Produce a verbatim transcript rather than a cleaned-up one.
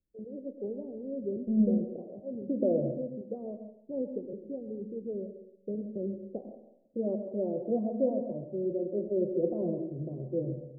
我觉得是国外，因为人比较少，然后你去一些比较冒险的线路就会人很少。是啊是啊，所以还是要小心一点，就是结伴而行吧，对。